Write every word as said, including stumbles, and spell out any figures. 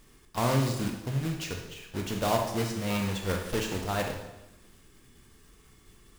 Ours is the only church which adopts this name as her official title.